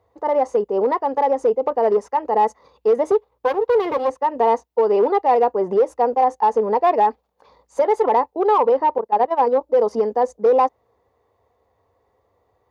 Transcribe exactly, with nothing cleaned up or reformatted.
cántara de aceite, una cántara de aceite por cada diez cántaras, es decir, por un tonel de diez cántaras o de una carga, pues diez cántaras hacen una carga. Se reservará una oveja por cada rebaño de doscientas de las